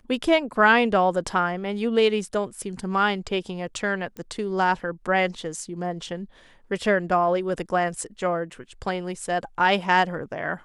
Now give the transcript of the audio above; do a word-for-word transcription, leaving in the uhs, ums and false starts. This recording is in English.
We can't grind all the time, and you ladies don't seem to mind taking a turn at the two latter branches you mentioned, returned Dolly, with a glance at George, which plainly said, I had her there.